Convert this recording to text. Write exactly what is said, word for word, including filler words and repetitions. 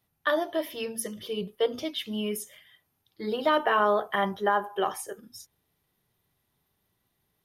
Other perfumes include Vintage Muse, Lila Bell and Love Blossoms.